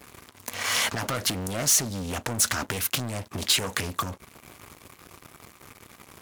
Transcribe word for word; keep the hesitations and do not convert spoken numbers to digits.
Naproti mně sedí japonská pěvkyně Michio Keiko.